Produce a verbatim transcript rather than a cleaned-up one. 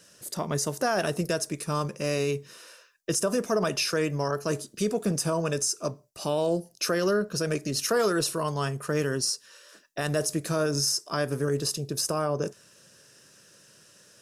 I've taught myself that. And I think that's become a, it's definitely a part of my trademark. Like people can tell when it's a Paul trailer because I make these trailers for online creators. And that's because I have a very distinctive style that